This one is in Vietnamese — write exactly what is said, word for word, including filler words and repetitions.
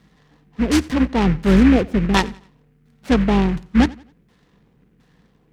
Hãy thông cảm với mẹ chồng bạn. Chồng bà mất.